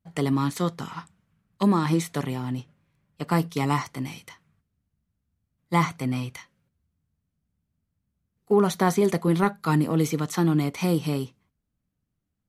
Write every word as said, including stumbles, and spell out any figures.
ajattelemaan sotaa, omaa historiaani ja kaikkia lähteneitä. Lähteneitä. Kuulostaa siltä, kuin rakkaani olisivat sanoneet hei hei.